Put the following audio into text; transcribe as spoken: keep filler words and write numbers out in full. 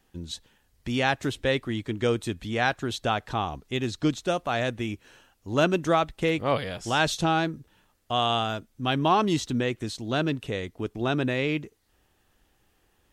Beatrice Bakery. You can go to beatrice dot com. It is good stuff. I had the lemon drop cake oh, yes. last time. Uh, my mom used to make this lemon cake with lemonade.